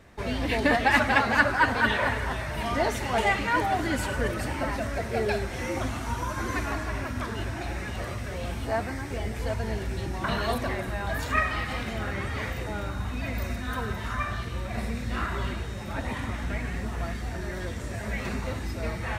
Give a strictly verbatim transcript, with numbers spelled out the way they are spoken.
This one, how old is Cruz? Seven, and seven and